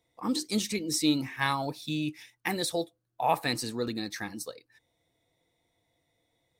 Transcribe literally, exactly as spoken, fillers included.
I'm just interested in seeing how he and this whole offense is really going to translate.